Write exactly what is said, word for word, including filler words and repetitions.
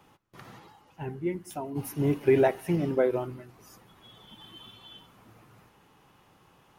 Ambient sounds make relaxing environments.